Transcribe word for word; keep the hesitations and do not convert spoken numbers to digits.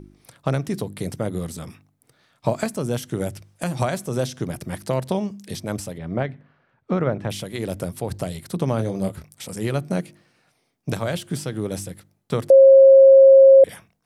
hanem titokként megőrzöm. Ha ezt az esküvet, ha ezt az eskümet megtartom, és nem szegem meg, örvendhessek életem fogytáig tudományomnak és az életnek, de ha esküszegő leszek, történik.